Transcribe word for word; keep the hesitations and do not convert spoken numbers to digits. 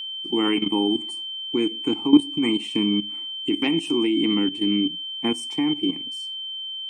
were involved, with the host nation eventually emerging as champions.